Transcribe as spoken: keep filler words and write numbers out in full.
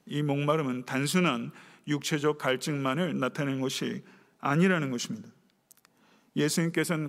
이 목마름은 단순한 육체적 갈증만을 나타내는 것이 아니라는 것입니다. 예수님께서는